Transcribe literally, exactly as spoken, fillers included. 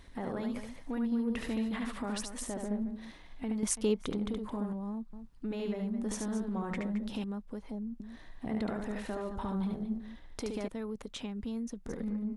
At length, when he would fain have crossed the Severn, and escaped into Cornwall, Mabon, the son of Modron, came up with him, and Arthur fell upon him, together with the champions of Britain